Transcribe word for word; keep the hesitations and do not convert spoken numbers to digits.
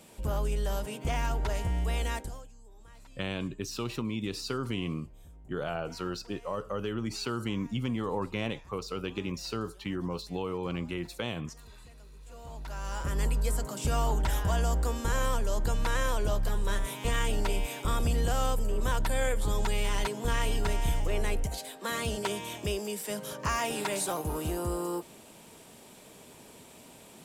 But we love it that way. When I told you. And is social media serving your ads, or is it, are, are they really serving even your organic posts? Are they getting served to your most loyal and engaged fans? When I touch mine, make me feel irate. So will you?